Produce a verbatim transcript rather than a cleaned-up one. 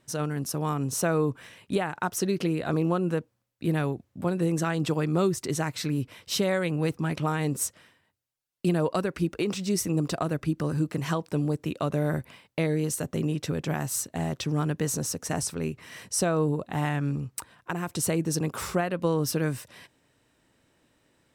owner and so on. So yeah, absolutely. I mean, one of the, you know, one of the things I enjoy most is actually sharing with my clients, you know, other people, introducing them to other people who can help them with the other areas that they need to address uh, to run a business successfully. So, um, and I have to say there's an incredible sort of